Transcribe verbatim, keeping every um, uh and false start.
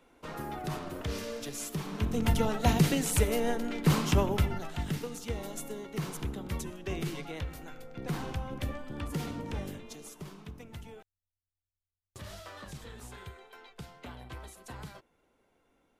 Just think your life is in control. Those yesterdays become today again. Just think you